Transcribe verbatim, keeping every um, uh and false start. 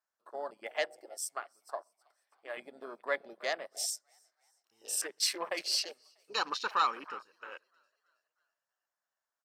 corner, your head's going to smack the top. You know, you're going to do a Greg Louganis yeah. situation. Yeah, Mustafa Ali does it, but